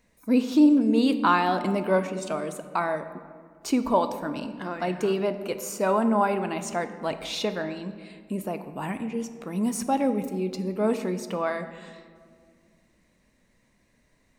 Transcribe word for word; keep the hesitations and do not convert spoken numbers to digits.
Freaking meat aisle in the grocery stores are too cold for me. Oh, yeah. Like, David gets so annoyed when I start, like, shivering. He's like, why don't you just bring a sweater with you to the grocery store?